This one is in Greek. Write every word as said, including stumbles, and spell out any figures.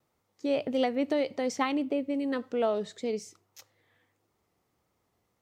Και δηλαδή το, το Shiny Day δεν είναι απλώς, ξέρεις,